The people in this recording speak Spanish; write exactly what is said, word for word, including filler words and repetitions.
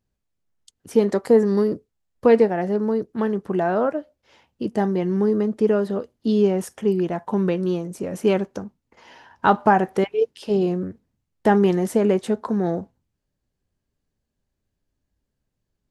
Siento que es muy, puede llegar a ser muy manipulador y también muy mentiroso y de escribir a conveniencia, ¿cierto? Aparte de que también es el hecho de como